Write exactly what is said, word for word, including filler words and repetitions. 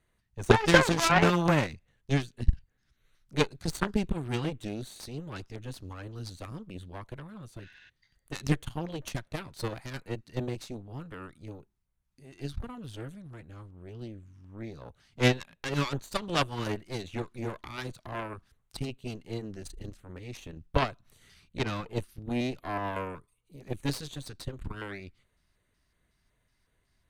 It's like, there's just right. no way. There's, because some people really do seem like they're just mindless zombies walking around. It's like, they're totally checked out. So it, it, it makes you wonder, you know, is what I'm observing right now really real? And you know, on some level it is. Your your eyes are taking in this information. But, you know, if we are, if this is just a temporary